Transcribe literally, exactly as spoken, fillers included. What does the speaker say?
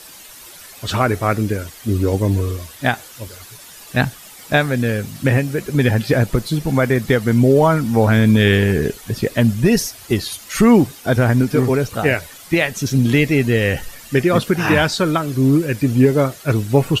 Og så har det bare den der New Yorker måde at, ja. at være på. Ja. Ja, men, øh, men, han, men han siger, på et tidspunkt var det der ved moren, hvor han øh, siger, and this is true. Altså han er nødt til at understrege. Ja. Det er altid sådan lidt et... Øh, men det er også fordi, ah. det er så langt ude, at det virker... Altså, hvorfor